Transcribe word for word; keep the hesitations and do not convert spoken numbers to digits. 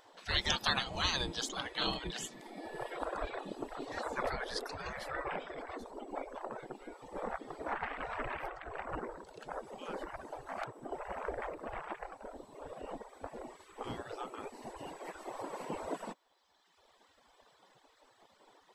Or you gotta find out when and just let it go and just, you know, probably just clowns forever.